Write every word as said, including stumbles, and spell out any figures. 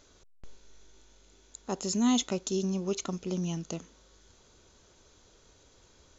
а ты знаешь какие нибудь комплименты